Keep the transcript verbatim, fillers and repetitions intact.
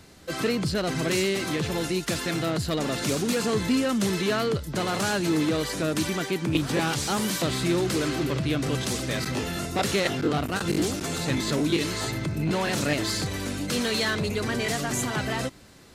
tretze de febrer, i això vol dir que estem de celebració. Avui és el Dia Mundial de la Ràdio i els que vivim aquest mitjà amb passió ho volem compartir amb tots vostès. Perquè la ràdio, sense oients, no és res. I no hi ha millor manera de celebrar-ho